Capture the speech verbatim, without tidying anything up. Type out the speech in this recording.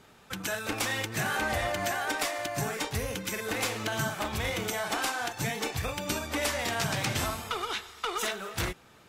तल में खाए कोई देख लेना हमें यहाँ कहीं घूम के आए हम चलो